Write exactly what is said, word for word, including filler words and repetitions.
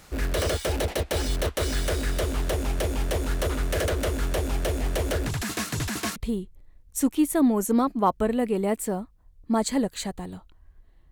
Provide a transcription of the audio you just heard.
चुकीचं मोजमाप वापरलं गेल्याचं माझ्या लक्षात आलं